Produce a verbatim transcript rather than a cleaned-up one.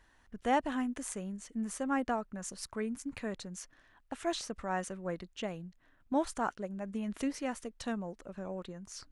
But there behind the scenes, in the semi-darkness of screens and curtains, a fresh surprise awaited Jane, more startling than the enthusiastic tumult of her audience.